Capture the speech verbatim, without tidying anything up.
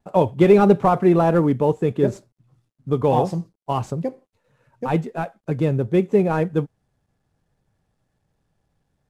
Oh, getting on the property ladder, we both think is yep. the goal. Awesome. Awesome. Yep. yep. I, I again, the big thing I the